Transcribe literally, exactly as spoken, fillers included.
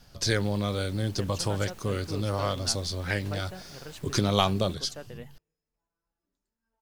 Tre månader, nu är inte bara två veckor utan nu har jag någonstans att hänga och kunna landa liksom.